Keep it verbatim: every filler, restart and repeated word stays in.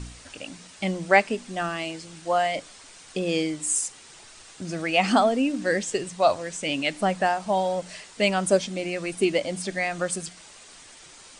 marketing and recognize what is the reality versus what we're seeing. It's like that whole thing on social media. We see the Instagram versus